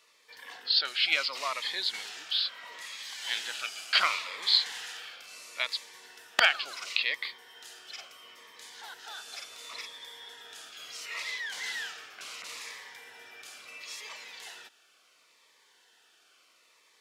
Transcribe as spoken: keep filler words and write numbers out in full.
So she has a lot of his moves and different combos. That's back forward kick.